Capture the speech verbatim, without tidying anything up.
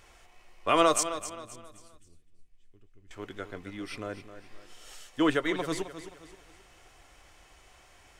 Vámonos! Ich wollte, glaube ich, heute gar kein Video schneiden. Jo, ich habe eben mal versucht...